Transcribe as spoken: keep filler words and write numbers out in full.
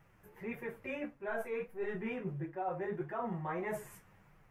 three fifty plus eight will be become will become minus